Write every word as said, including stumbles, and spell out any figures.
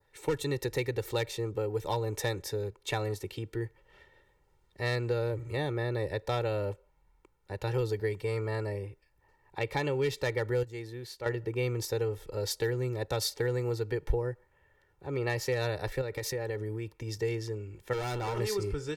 Fortunate to take a deflection, but with all intent to challenge the keeper. And uh, yeah, man, I, I thought uh, I thought it was a great game, man. I I kind of wish that Gabriel Jesus started the game instead of uh, Sterling. I thought Sterling was a bit poor. I mean, I say that, I feel like I say that every week these days. And Varane, honestly, he was